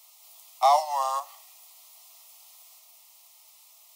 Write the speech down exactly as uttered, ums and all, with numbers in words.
our